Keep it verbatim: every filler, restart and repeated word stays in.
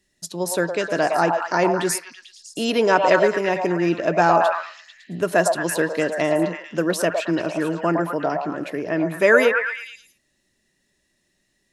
festival circuit that I, I I'm just eating up everything I can read about the festival circuit and the reception of your wonderful documentary. I'm very